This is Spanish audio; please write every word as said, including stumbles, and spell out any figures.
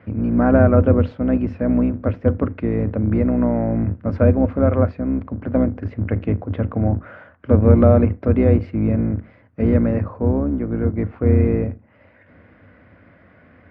ni mala a la otra persona que sea muy imparcial porque también uno no sabe cómo fue la relación completamente, siempre hay que escuchar como los dos lados de la historia y si bien ella me dejó, yo creo que fue